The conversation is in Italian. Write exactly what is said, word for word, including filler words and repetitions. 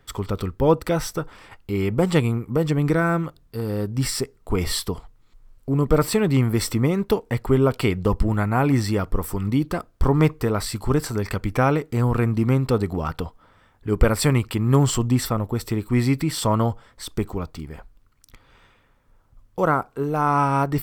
ascoltato il podcast, e Benjamin, Benjamin Graham eh, disse questo: un'operazione di investimento è quella che, dopo un'analisi approfondita, promette la sicurezza del capitale e un rendimento adeguato. Le operazioni che non soddisfano questi requisiti sono speculative. Ora, la